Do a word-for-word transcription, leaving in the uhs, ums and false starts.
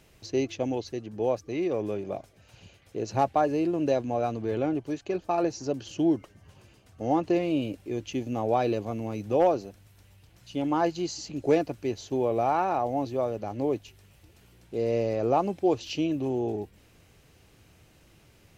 Você que chamou você de bosta aí, ô Loival. Esse rapaz aí não deve morar no Uberlândia, por isso que ele fala esses absurdos. Ontem eu tive na U A I levando uma idosa, tinha mais de cinquenta pessoas lá, às onze horas da noite. É, lá no postinho do